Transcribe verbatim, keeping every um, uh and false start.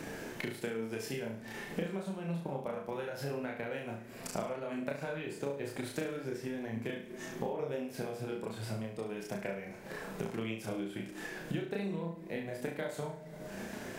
que ustedes decidan. Es más o menos como para poder hacer una cadena. Ahora la ventaja de esto es que ustedes deciden en qué orden se va a hacer el procesamiento de esta cadena de plugins Audio Suite. Yo tengo en este caso